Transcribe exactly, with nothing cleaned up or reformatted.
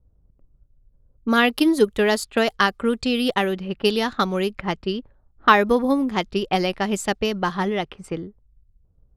মাৰ্কিন যুক্তৰাষ্ট্ৰই আক্ৰোতিৰি আৰু ধেকেলীয়া সামৰিক ঘাটি সাৰ্বভৌম ঘাটি এলেকা হিচাপে বাহাল ৰাখিছিল।